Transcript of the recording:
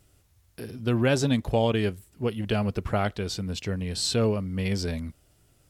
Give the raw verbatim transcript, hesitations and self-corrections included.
the resonant quality of what you've done with the practice in this journey is so amazing.